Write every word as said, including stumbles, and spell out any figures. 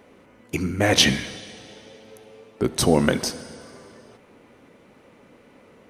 Imagine the torment